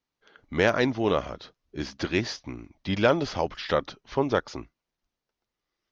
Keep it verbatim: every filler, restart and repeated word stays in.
Mehr Einwohner hat, ist Dresden, die Landeshauptstadt von Sachsen.